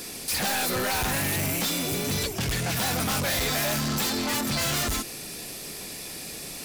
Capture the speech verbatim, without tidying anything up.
Have a ride, have my baby.